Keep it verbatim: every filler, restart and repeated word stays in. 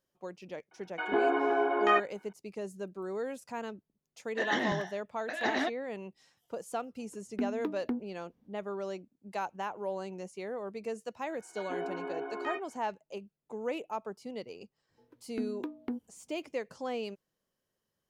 upward traje- trajectory, or if it's because the Brewers kind of traded off all of their parts last year and put some pieces together, but, you know, never really got that rolling this year, or because the Pirates still aren't any good. The Cardinals have a great opportunity to stake their claim